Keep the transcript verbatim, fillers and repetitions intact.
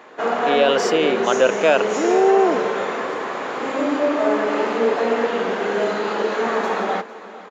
P L C Mother Care.